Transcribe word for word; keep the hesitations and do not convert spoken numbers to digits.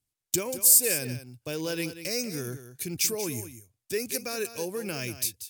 Don't sin by letting anger control you. Think about it overnight